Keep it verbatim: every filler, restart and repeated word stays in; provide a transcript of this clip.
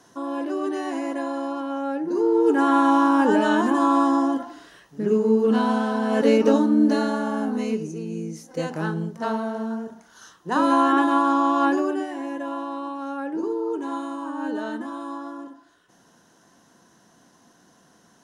Lunera, luna, lanar, luna redonda me hiciste a cantar. Lana, lunera, luna, lanar.